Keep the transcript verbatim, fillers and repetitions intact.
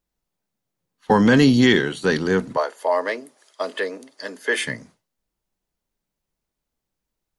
For many years they lived by farming, hunting and fishing.